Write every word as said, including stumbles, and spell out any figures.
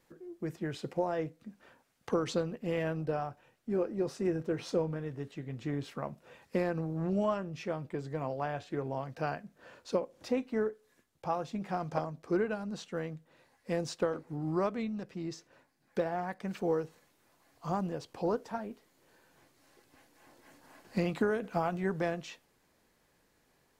with your supply person, and uh, you'll, you'll see that there's so many that you can choose from. And one chunk is going to last you a long time. So take your polishing compound, put it on the string, and start rubbing the piece back and forth on this. Pull it tight. Anchor it onto your bench.